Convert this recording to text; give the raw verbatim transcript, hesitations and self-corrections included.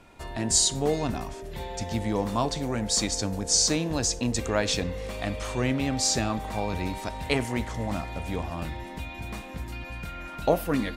and small enough to give you a multi-room system with seamless integration and premium sound quality for every corner of your home. Offering a